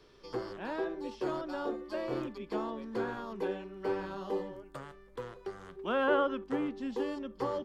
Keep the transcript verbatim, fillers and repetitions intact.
And the sure enough baby going round and round. Well, the preacher's in the pulpit.